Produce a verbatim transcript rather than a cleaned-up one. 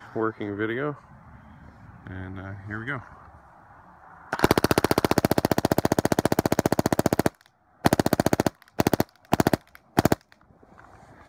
working video, and uh, here we go.